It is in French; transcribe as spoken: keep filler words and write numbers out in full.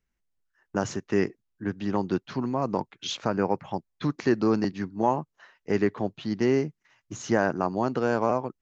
Là, c'était le bilan de tout le mois, donc il fallait reprendre toutes les données du mois et les compiler. Et s'il y a la moindre erreur,